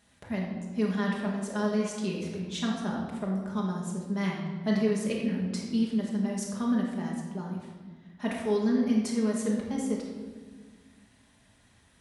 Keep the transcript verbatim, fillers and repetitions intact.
Prince, who had from his earliest youth been shut up from the commerce of men, and who was ignorant even of the most common affairs of life, had fallen into a simplicity